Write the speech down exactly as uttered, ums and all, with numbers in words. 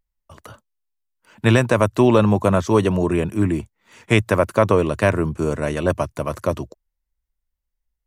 alta. Ne lentävät tuulen mukana suojamuurien yli, heittävät katoilla kärrynpyörää ja lepattavat katuku.